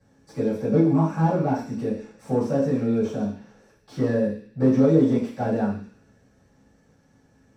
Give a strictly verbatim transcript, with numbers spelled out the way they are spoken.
گرفته. به اونا هر وقتی که فرصت اینو داشتن که به جای یک قدم